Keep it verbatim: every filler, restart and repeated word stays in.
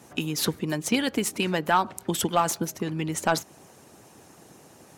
i sufinancirati, s time da u suglasnosti od ministarstva